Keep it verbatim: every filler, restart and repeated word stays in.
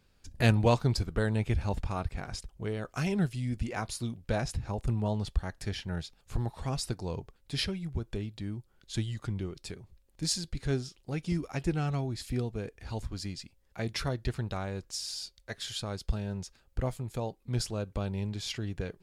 And welcome to the Bare Naked Health Podcast, where I interview the absolute best health and wellness practitioners from across the globe to show you what they do so you can do it too. This is because, like you, I did not always feel that health was easy. I had tried different diets, exercise plans, but often felt misled by an industry that